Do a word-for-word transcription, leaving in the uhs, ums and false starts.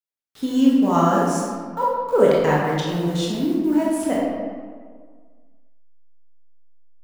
He was a good average Englishman who had slipped.